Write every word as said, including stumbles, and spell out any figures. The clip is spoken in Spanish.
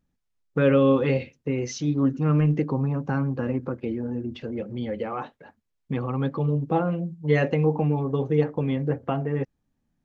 Pero este, sí, últimamente he comido tanta arepa que yo he dicho, Dios mío, ya basta. Mejor me como un pan. Ya tengo como dos días comiendo es pan de